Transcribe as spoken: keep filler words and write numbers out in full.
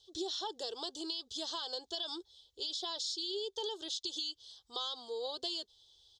भ्यः घर्मदिनेभ्यः अनन्तरम् एषा शीतलवृष्टिः मां मोदयत्।